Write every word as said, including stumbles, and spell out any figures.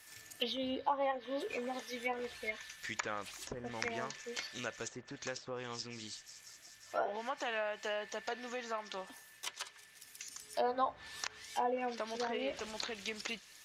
J'ai eu arrière-goût et mardi vermifère. Putain, tellement bien. On a passé toute la soirée en zombie. Ouais. Au moment, t'as pas de nouvelles armes, toi? Euh, non. Allez, on t'as montré, t'as montré le gameplay